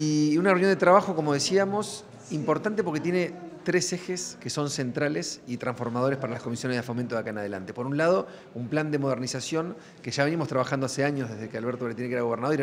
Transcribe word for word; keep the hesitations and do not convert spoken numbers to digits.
Y una reunión de trabajo, como decíamos, importante porque tiene tres ejes que son centrales y transformadores para las comisiones de fomento de acá en adelante. Por un lado, un plan de modernización que ya venimos trabajando hace años desde que Alberto Beretini era gobernador.